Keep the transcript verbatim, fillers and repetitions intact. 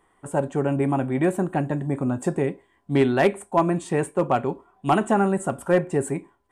ఒకసారి చూడండి. మన వీడియోస్ అండ్ కంటెంట్ మీకు నచ్చితే మీ లైక్స్, కామెంట్స్, షేర్స్తో పాటు మన ఛానల్ని సబ్స్క్రైబ్ చేసి